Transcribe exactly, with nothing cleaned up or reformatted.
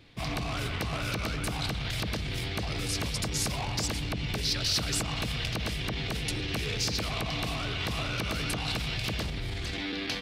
Alles was du sagst, ist ja scheiße. Du bist ja